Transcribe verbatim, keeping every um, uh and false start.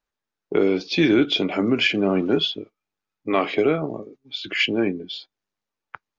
D tidet nḥemmel ccna-ines neɣ kra seg ccna-ines.